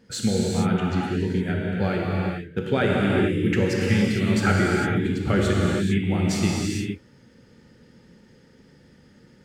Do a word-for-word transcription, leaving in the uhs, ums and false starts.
smaller margins if you're looking at the play. The play here, which I was keen to, and I was happy with, which is posted in the mid one six.